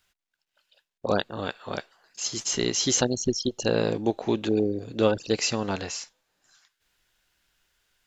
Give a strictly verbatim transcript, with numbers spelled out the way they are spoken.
Ouais, ouais, ouais. Si c'est, si ça nécessite euh, beaucoup de, de réflexion, on la laisse.